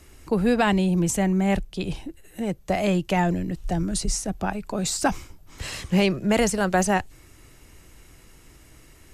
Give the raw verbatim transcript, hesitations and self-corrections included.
kuin hyvän ihmisen merkki, että ei käynyt nyt tämmöisissä paikoissa. No hei, Merja Sillanpää, sä